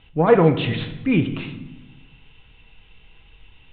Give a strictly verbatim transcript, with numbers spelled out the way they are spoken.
Why don't you speak?